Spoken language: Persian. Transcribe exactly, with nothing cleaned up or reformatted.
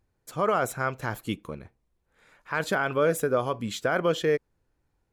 تا رو از هم تفکیک کنه. هرچه انواع صداها بیشتر باشه،